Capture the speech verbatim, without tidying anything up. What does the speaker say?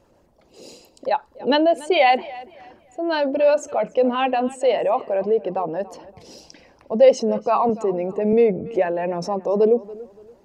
Ja, men det ser, sånn der brødskalken her, den ser jo akkurat likedan ut. Og det er ikke noe antydning til mygg eller noe sånt, og det lukter